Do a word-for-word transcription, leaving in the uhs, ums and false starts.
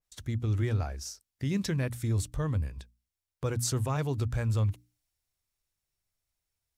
People realize the internet feels permanent, but its survival depends on